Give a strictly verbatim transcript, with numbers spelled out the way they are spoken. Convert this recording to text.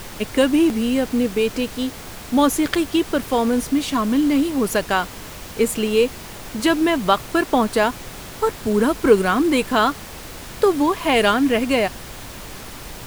کبھی بھی اپنے بیٹے کی موسیقی کی پرفارمنس میں شامل نہیں ہو سکا، اس لیے جب میں وقت پر پہنچا اور پورا پروگرام دیکھا تو وہ حیران رہ گیا۔